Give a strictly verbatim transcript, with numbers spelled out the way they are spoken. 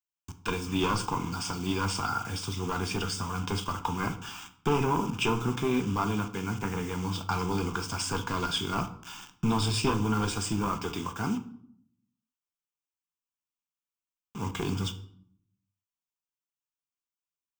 tres días con las salidas a estos lugares y restaurantes para comer, pero yo creo que vale la pena que agreguemos algo de lo que está cerca de la ciudad. No sé si alguna vez has ido a Teotihuacán. Ok, entonces